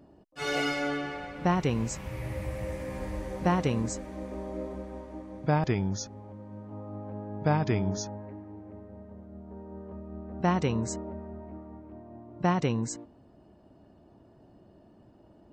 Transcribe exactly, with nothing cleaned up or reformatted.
Battings. Battings. Battings. Battings. Battings. Battings.